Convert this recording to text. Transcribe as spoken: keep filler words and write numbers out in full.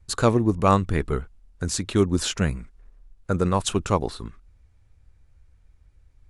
was covered with brown paper and secured with string, and the knots were troublesome.